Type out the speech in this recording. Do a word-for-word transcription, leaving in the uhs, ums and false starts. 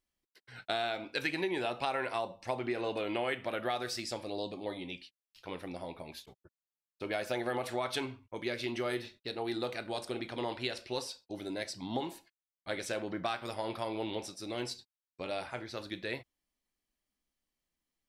Um, if they continue that pattern, I'll probably be a little bit annoyed, but I'd rather see something a little bit more unique coming from the Hong Kong store. So guys, thank you very much for watching. Hope you actually enjoyed getting a wee look at what's going to be coming on P S Plus over the next month. Like I said, we'll be back with the Hong Kong one once it's announced. But uh, have yourselves a good day.